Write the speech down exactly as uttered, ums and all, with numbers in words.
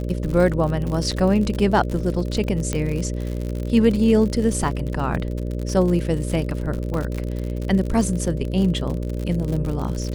If the Bird Woman was going to give up the Little Chicken series, he would yield to the second card, solely for the sake of her work and the presence of the angel in the Limberlost.